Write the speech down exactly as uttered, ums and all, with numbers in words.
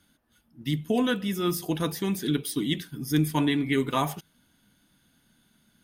Die Pole dieses Rotationsellipsoid sind von den geographischen